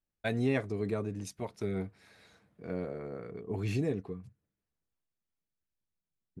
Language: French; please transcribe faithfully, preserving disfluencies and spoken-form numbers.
manière de regarder de l'e-sport euh, euh, originelle, quoi.